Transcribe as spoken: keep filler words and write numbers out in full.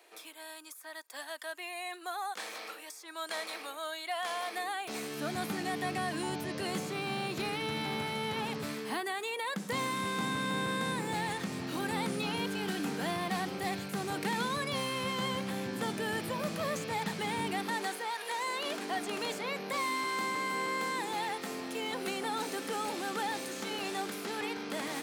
綺麗にされた花瓶も肥やしも何もいらない、その姿が美しい花になって、ほらに昼に笑って、その顔にゾクゾクして目が離せない、味見して君のどこは私の薬って